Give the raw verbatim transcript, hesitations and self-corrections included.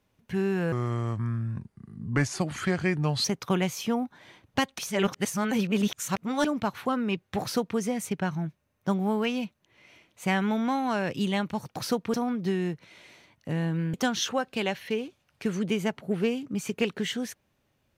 peut euh, ben, s'enferrer dans cette relation, pas de alors parfois, mais pour s'opposer à ses parents. Donc vous voyez, c'est un moment, euh, il importe pour s'opposant de... Euh, c'est un choix qu'elle a fait, que vous désapprouvez, mais c'est quelque chose